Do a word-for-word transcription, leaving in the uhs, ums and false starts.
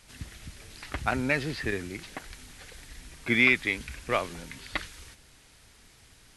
unnecessarily creating problems.